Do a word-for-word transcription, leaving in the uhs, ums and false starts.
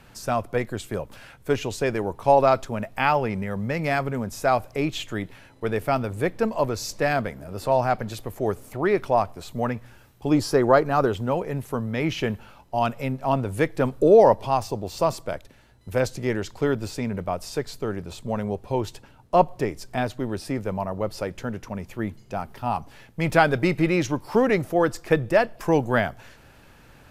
South Bakersfield. Officials say they were called out to an alley near Ming Avenue and South H Street where they found the victim of a stabbing. Now, this all happened just before three o'clock this morning. Police say right now there's no information on, in, on the victim or a possible suspect. Investigators cleared the scene at about six thirty this morning. We'll post updates as we receive them on our website, turn to twenty-three dot com. Meantime, the B P D is recruiting for its cadet program.